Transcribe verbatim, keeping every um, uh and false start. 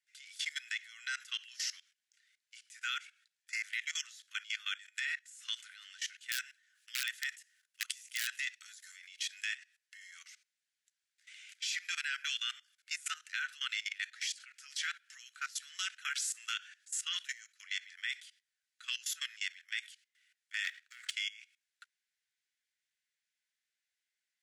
Ki iki günde görünen tablo şu. İktidar devriliyoruz paniği halinde saldırı anlaşırken muhalefet vakit geldi özgüveni içinde büyüyor. Şimdi önemli olan bizzat Erdoğan eliyle kışkırtılacak provokasyonlar karşısında sağduyu koruyabilmek, kaosu önleyebilmek ve ülkeyi